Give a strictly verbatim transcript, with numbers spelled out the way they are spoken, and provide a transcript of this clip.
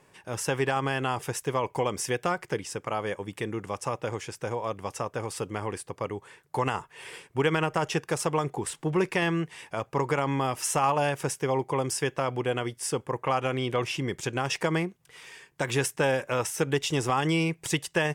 se vydáme na festival Kolem světa, který se právě o víkendu dvacátého šestého a dvacátého sedmého listopadu koná. Budeme natáčet Casablancu s publikem. Program v sále festivalu Kolem světa bude navíc prokládaný dalšími přednáškami. Takže jste srdečně zváni, přijďte,